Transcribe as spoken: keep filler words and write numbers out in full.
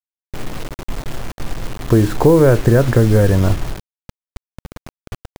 Поисковый отряд Гагарина.